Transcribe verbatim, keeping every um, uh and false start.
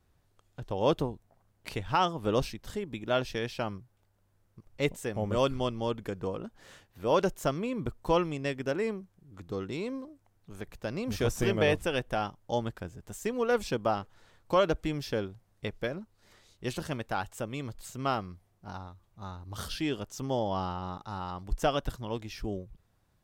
אתה רואה אותו כהר ולא שטחי, בגלל שיש שם עצם עומק. מאוד מאוד מאוד גדול, ועוד עצמים בכל מיני גדלים גדולים וקטנים, שיוצרים בעצם את העומק הזה. תשימו לב שבה כל הדפים של אפל, יש לכם את העצמים עצמם, המכשיר עצמו, המוצר הטכנולוגי שהוא